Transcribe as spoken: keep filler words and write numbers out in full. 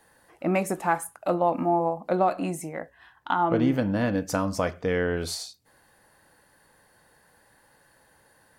It makes the task a lot more, a lot easier. Um, but even then, it sounds like there's